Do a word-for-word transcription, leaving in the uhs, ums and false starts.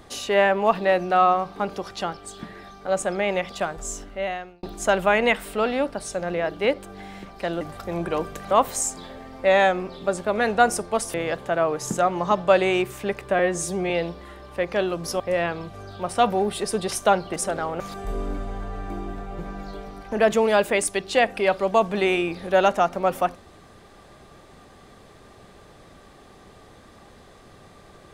Waħda ħantuħ ċans, għala semmejnieh ċans. Salvajnieh f'Lulju tas-sena li għaddiet, kellu in-growth nofs. Bażikament dan suppost qed taraw issa, minħabba li fl-iktar żmien fejn kellu bżonn ma sabux isu ġistanti sanawna. Ir-raġuni għalfejn spiċċa hekk hija probabbli relatata mal-fatt